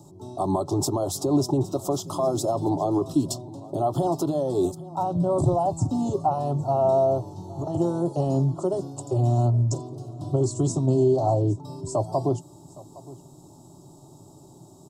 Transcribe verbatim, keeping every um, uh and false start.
I'm Mark Linsenmeyer, still listening to the first Cars album on repeat. And our panel today... I'm Noah Berlatsky. I'm a writer and critic, and most recently I self-published.